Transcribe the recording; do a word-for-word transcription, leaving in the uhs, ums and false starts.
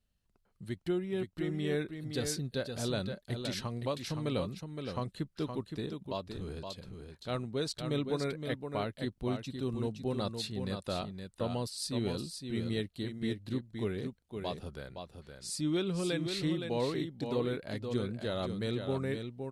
ভিক্টোরিয়ার premier Jacinta Alan একটি সংবাদ সম্মেলন সংক্ষিপ্ত করতে বাধ্য হয়েছেন, কারণ ওয়েস্ট মেলবোর্নের এক পার্কে পরিচিত নব্য-নাৎসি নেতা টমাস সিওয়েল প্রিমিয়ারকে বিদ্রূপ করে বাধা দেন। সিওয়েল হলেন সেই বড় একটি দলের একজন যারা মেলবোর্নের